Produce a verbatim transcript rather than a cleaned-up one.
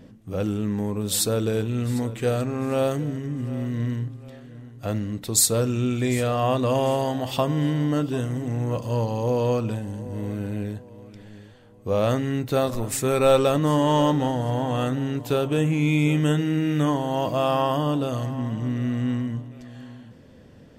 والمرسل المكرم أن تصلي على محمد وآله وأن تغفر لنا ما أنت به منا أعلم